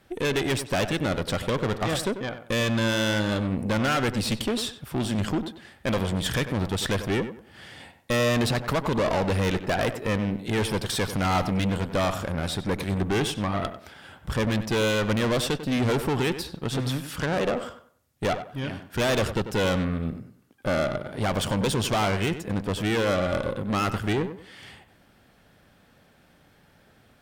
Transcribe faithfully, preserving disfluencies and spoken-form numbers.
Uh, de eerste tijdrit, nou dat zag je ook, hij werd achtste. Ja, ja. En uh, daarna werd hij ziekjes, voelde zich niet goed. En dat was niet zo gek, want het was slecht weer. En dus hij kwakkelde al de hele tijd. En eerst werd er gezegd van nou, hij had een mindere dag en hij zit lekker in de bus. Maar op een gegeven moment, uh, wanneer was het, die heuvelrit? Was het mm-hmm. vrijdag? Ja, ja. Vrijdag, dat um, uh, ja, was gewoon best wel een zware rit. En het was weer uh, matig weer.